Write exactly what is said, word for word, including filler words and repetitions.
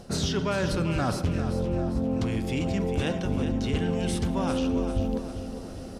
сшибаются насмерть. Мы видим это в отдельную скважину.